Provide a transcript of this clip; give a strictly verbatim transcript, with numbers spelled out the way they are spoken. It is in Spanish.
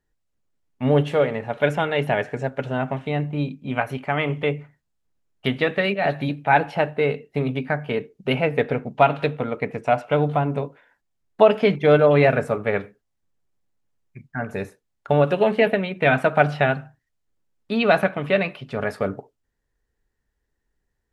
mucho en esa persona y sabes que esa persona confía en ti y básicamente que yo te diga a ti, párchate, significa que dejes de preocuparte por lo que te estabas preocupando porque yo lo voy a resolver. Entonces, como tú confías en mí, te vas a parchar y vas a confiar en que yo resuelvo.